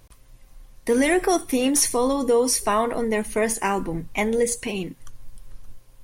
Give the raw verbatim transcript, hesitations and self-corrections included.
The lyrical themes follow those found on their first album, "Endless Pain".